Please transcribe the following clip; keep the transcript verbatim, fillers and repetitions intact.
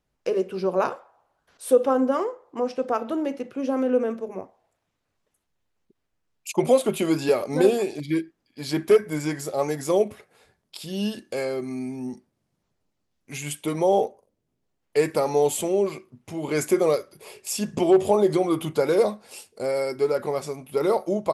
elle est toujours là. Cependant, moi, je te pardonne, mais tu n'es plus jamais le même pour moi. Je comprends ce que tu veux dire, D'accord. mais j'ai j'ai peut-être des ex- un exemple qui, euh, justement, est un mensonge pour rester dans la... Si, pour reprendre l'exemple de tout à l'heure, euh, de la conversation de tout à l'heure, où, par